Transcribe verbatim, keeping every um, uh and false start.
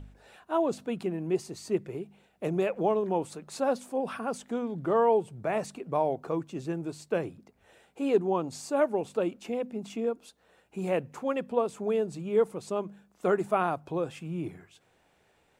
I was speaking in Mississippi and met one of the most successful high school girls basketball coaches in the state. He had won several state championships. He had twenty plus wins a year for some thirty-five plus years.